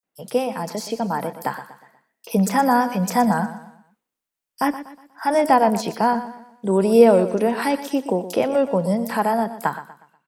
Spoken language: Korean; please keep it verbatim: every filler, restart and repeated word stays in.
에게 아저씨가 말했다. 괜찮아, 괜찮아. 앗! 하늘다람쥐가 놀이의 얼굴을 할퀴고 깨물고는 달아났다.